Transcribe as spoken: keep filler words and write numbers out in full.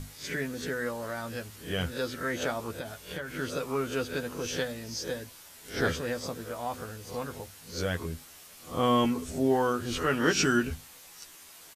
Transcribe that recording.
screen material around him. Yeah. He does a great job with that. Characters that would have just been a cliche instead sure. actually have something to offer, and it's wonderful. Exactly. Um, for his friend Richard,